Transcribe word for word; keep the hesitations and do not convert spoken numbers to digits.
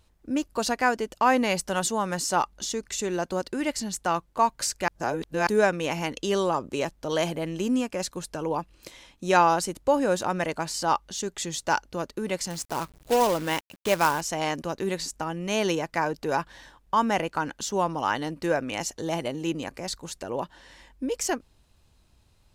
Mikko, sä käytit aineistona Suomessa syksyllä tuhatyhdeksänsataakaksi käytyä Työmiehen illanviettolehden linjakeskustelua ja sitten Pohjois-Amerikassa syksystä tuhatyhdeksänsataakolme kevääseen tuhatyhdeksänsataaneljä käytyä Amerikan suomalainen työmies-lehden linjakeskustelua. Miksi sä